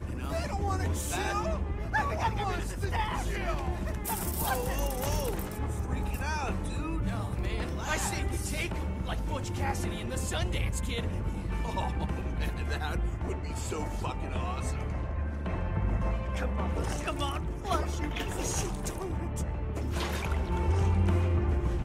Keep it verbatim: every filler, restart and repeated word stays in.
You know? I don't want to chill. Everyone wants to chill. Whoa, whoa, whoa. You're freaking out, dude. No, man. Relax. I say we take him like Butch Cassidy and the Sundance Kid. Oh, man, that would be so fucking awesome. Come on, come on, flush, you piece of shit toilet.